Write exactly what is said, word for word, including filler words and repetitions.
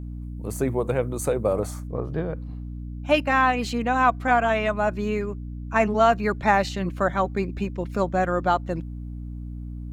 Let's see what they have to say about us. Let's do it. Hey guys, you know how proud I am of you. I love your passion for helping people feel better about them.